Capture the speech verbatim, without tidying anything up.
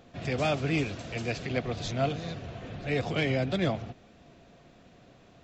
Se va a abrir el desfile procesional. Eh, eh, Antonio.